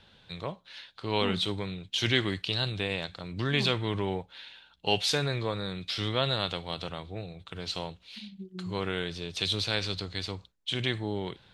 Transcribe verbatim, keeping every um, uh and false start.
거 그거를 응, 조금 줄이고 있긴 한데 약간 응. 물리적으로 없애는 거는 불가능하다고 하더라고. 그래서 음, 그거를 이제 제조사에서도 계속 줄이고